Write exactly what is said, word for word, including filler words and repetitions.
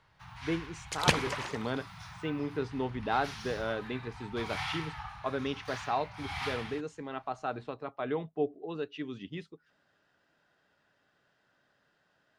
bem estável essa semana, sem muitas novidades uh, dentre esses dois ativos. Obviamente, com essa alta que eles tiveram desde a semana passada, isso atrapalhou um pouco os ativos de risco.